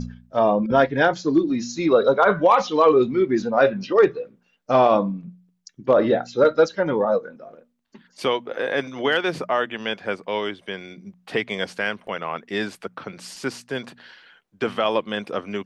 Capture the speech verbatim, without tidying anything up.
Um, and I can absolutely see like like I've watched a lot of those movies and I've enjoyed them. Um, but yeah, so that, that's kind of where I land on it. So, and where this argument has always been taking a standpoint on is the consistent development of new